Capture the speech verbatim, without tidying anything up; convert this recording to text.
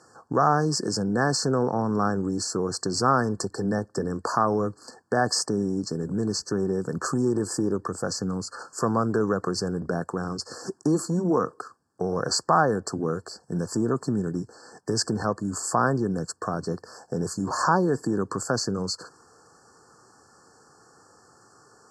RISE is a national online resource designed to connect and empower backstage and administrative and creative theater professionals from underrepresented backgrounds. If you work or aspire to work in the theater community, this can help you find your next project. And if you hire theater professionals,